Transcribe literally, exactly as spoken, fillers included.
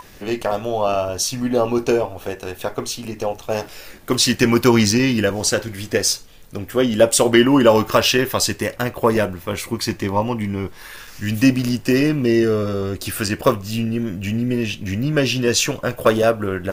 Il avait carrément à simuler un moteur en fait, à faire comme s'il était en train, comme s'il était motorisé, il avançait à toute vitesse. Donc tu vois, il absorbait l'eau, il la recrachait, enfin c'était incroyable. Enfin je trouve que c'était vraiment d'une d'une débilité, mais euh, qui faisait preuve d'une d'une, imag- d'une imagination incroyable de la